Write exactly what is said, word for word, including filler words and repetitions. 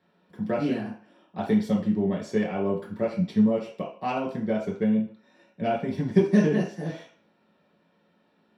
compression. Yeah. I think some people might say I love compression too much, but I don't think that's a thing. And I think in this case,